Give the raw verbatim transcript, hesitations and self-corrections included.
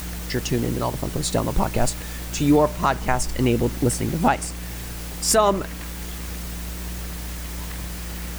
TuneIn, and all the fun places to download podcasts to your podcast-enabled listening device. Some